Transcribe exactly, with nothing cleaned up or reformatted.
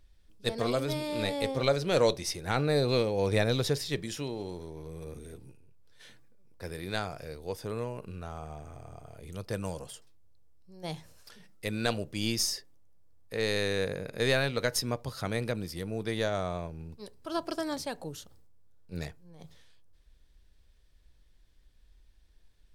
Ε, προλάβες, είναι... ναι, ε, προλάβες με ερώτηση. Αν ε, ο Διανέλος έφτιαξε πίσω, ε, Κατερίνα, εγώ θέλω να γίνω τενόρος. Ναι. Ε, να μου πεις, ε, ε, Διανέλο, κάτσε μα χαμένη καμνησία μου ούτε για... Πρώτα πρώτα να σε ακούσω. Ναι. Ναι.